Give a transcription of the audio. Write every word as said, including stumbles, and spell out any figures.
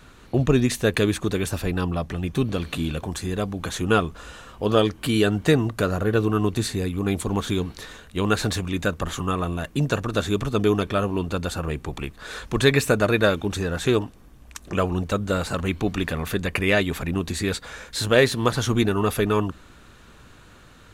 Un periodista que ha viscut aquesta feina amb la plenitud del qui la considera vocacional o del qui entén que darrere d'una notícia i una informació hi ha una sensibilitat personal en la interpretació, però també una clara voluntat de servei públic. Potser aquesta darrera consideració, la voluntat de servei públic en el fet de crear i oferir notícies, s'esvaeix massa sovint en una feina on